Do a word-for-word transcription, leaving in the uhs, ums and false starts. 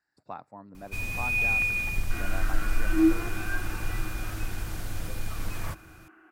platform, the Medicine Podcast, and uh, my Instagram.